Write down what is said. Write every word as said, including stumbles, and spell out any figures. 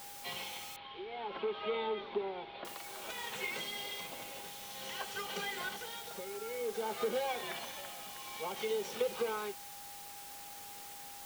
Yeah, fish cans. Uh, K D's off the hook. Watching his Smith grind.